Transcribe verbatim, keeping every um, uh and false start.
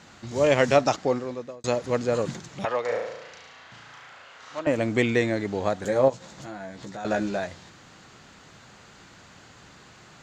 Wala hard hat takpon ron to sa Guardia Road. Laro kay. Mo na ilang building nga gibuhat dire oh. Ay kuntalan lai.